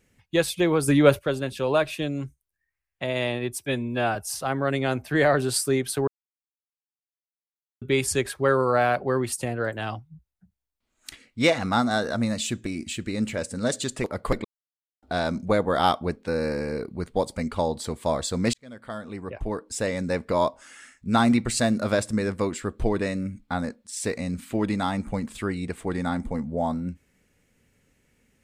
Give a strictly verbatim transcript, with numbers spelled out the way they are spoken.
Yesterday was the U S presidential election, and it's been nuts. I'm running on three hours of sleep, so we're the basics, where we're at, where we stand right now. Yeah, man. I, I mean, that should be should be interesting. Let's just take a quick look um, where we're at with the with what's been called so far. So Michigan are currently report yeah. saying they've got ninety percent of estimated votes report in, and it's sitting forty-nine point three to forty-nine point one.